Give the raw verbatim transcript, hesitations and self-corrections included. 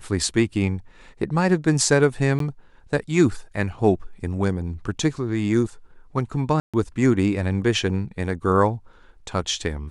Roughly speaking, it might have been said of him that youth and hope in women, particularly youth, when combined with beauty and ambition in a girl, touched him.